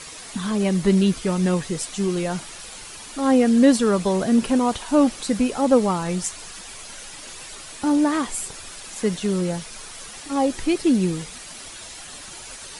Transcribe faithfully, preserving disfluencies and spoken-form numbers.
I am beneath your notice, Julia. I am miserable, and cannot hope to be otherwise." "Alas," said Julia, "I pity you."